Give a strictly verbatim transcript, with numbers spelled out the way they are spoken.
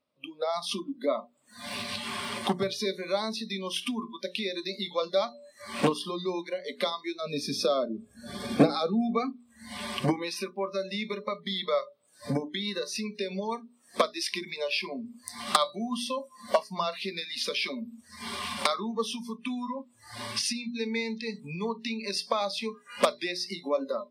do nosso lugar. Com perseverança de nós turco, que quer de igualdade, nós lo logra e cambio não necessário. Na Aruba, vamos ser porta livre para viva, vida sem temor para discriminação, abuso ou marginalização. Aruba, seu futuro, simplesmente não tem espaço para desigualdade.